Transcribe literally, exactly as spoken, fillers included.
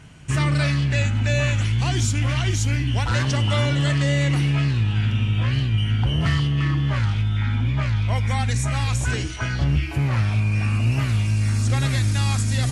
So ring ding ding, I sing, I sing, what the jungle rhythm. Oh God, it's nasty. It's gonna get nastier.